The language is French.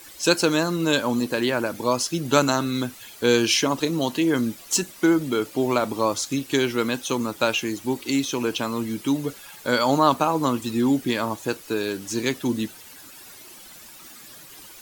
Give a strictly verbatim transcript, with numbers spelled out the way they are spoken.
Cette semaine, on est allé à la brasserie Donham. Euh, je suis en train de monter une petite pub pour la brasserie que je vais mettre sur notre page Facebook et sur le channel YouTube. Euh, on en parle dans la vidéo, puis en fait, euh, direct au début.